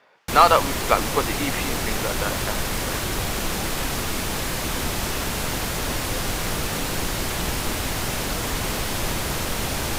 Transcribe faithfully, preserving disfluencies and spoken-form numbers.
Now that we've like we've got the E P and things like that.